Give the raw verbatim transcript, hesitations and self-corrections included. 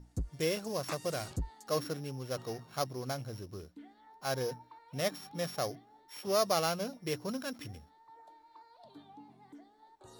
बे हौवासाफोरा गावसोरनि मुजाखौ हाब्रु नांहोजोबो आरो नेक्स्ट मेचआव सुवाबालानो बेखौनो गानफिनो।